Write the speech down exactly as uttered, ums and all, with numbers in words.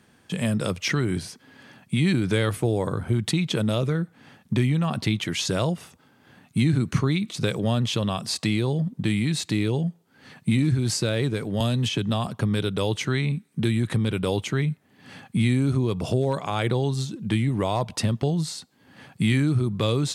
and of truth. You, therefore, who teach another, do you not teach yourself? You who preach that one shall not steal, do you steal? You who say that one should not commit adultery, do you commit adultery? You who abhor idols, do you rob temples? You who boast